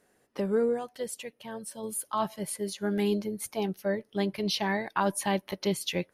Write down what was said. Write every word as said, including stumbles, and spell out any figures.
The rural district council's offices remained in Stamford, Lincolnshire, outside the district.